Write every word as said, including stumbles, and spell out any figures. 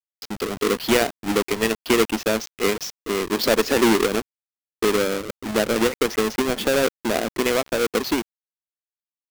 sintomatología lo que menos quiere quizás es eh, usar esa libido, ¿no? Pero la realidad es que si encima ya la, la tiene baja de por sí,